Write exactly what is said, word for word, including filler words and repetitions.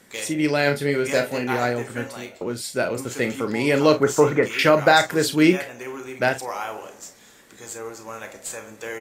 Okay. CeeDee Lamb to me was definitely the eye opener. Like, that was that was the thing for me. And look, we're supposed to get Chubb back this week. And they were leaving before I was because there was one like at seven thirty.